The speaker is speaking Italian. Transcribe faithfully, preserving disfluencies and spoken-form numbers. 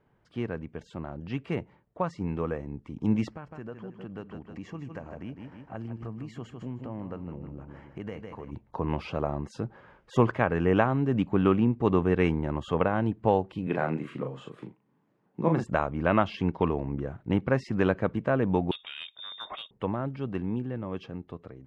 schiera di personaggi che, quasi indolenti, in disparte da tutto e da tutti, solitari, all'improvviso spuntano dal nulla, ed eccoli, con nonchalance, solcare le lande di quell'Olimpo dove regnano sovrani pochi grandi filosofi. Gómez Dávila nasce in Colombia, nei pressi della capitale Bogotà, otto maggio del millenovecentotredici.